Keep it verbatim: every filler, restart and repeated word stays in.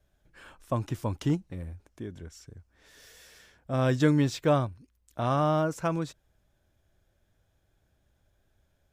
펑키 펑키 예, 띄워드렸어요. 아, 이정민 씨가 아 사무실